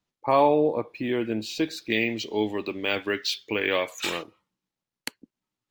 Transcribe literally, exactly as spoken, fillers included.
Powell appeared in six games over the Mavericks' playoff run.